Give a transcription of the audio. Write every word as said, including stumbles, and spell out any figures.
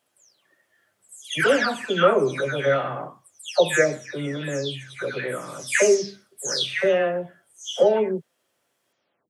You don't have to know whether there are objects in the image, whether they are a face or a chair. All you